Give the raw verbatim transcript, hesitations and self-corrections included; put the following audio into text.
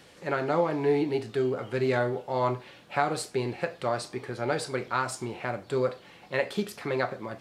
And I know I need to do a video on how to spend hit dice, because I know somebody asked me how to do it and it keeps coming up at my